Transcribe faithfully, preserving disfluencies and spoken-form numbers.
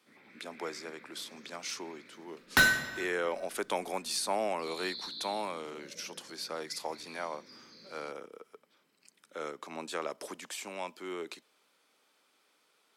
bien boisé avec le son bien chaud et tout. Et euh, en fait, en grandissant, en le réécoutant, euh, j'ai toujours trouvé ça extraordinaire. Euh, euh, comment dire, la production un peu qui